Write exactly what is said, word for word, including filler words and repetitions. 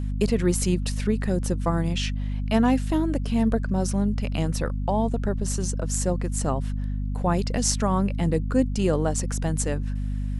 It had received three coats of varnish, and I found the cambric muslin to answer all the purposes of silk itself, quite as strong and a good deal less expensive.